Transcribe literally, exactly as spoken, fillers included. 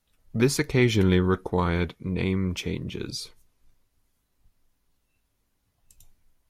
This occasionally required name changes.